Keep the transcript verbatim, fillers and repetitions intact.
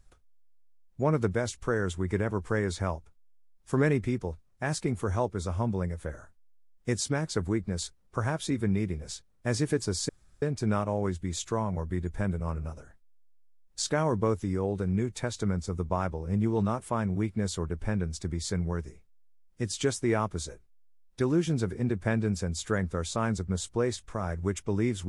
One of the best prayers we could ever pray is help. For many people, asking for help is a humbling affair. It smacks of weakness, perhaps even neediness, as if it's a sin to not always be strong or be dependent on another. Scour both the Old and New Testaments of the Bible and you will not find weakness or dependence to be sin-worthy. It's just the opposite. Delusions of independence and strength are signs of misplaced pride which believes